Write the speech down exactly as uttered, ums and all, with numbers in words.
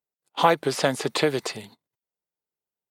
hypersensitivity.